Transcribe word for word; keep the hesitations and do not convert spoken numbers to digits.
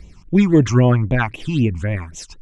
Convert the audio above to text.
We were drawing back. He advanced.